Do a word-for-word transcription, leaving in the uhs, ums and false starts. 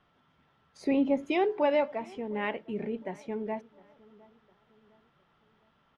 Su ingestión puede ocasionar irritación gástrica.